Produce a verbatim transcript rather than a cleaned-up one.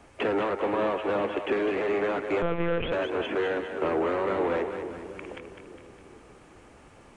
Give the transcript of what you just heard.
ten nautical miles in altitude, heading out the atmosphere. Uh, we're on our way.